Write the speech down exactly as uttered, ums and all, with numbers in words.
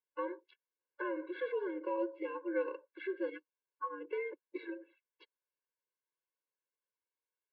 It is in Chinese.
啊，嗯，不是说很高级啊，或者不是怎样啊，但是其实